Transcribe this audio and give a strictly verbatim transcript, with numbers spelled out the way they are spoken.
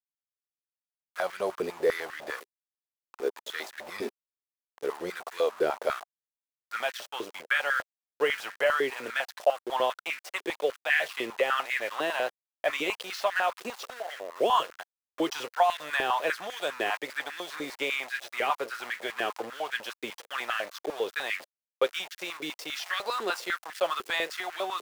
Have an opening day every day. Let the chase begin at arena club dot com. The Mets are supposed to be better. Braves are buried, and the Mets cough one off in typical fashion down in Atlanta. And the Yankees somehow can't score a run, which is a problem now. And it's more than that, because they've been losing these games. It's just the offense hasn't been good now for more than just the twenty-nine scoreless innings. But each team, B T, struggling. Let's hear from some of the fans here. Will